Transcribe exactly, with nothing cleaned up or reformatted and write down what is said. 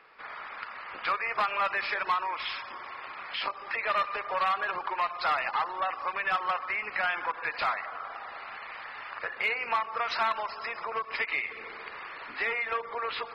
যদি বাংলাদেশের মানুষ সত্যিকার অর্থে কোরআনের হুকুমত চায়, আল্লাহর জমিনে আল্লাহর দ্বীন কায়েম করতে চায়, এই মাদ্রাসা মসজিদগুলো থেকে যেই লোকগুলো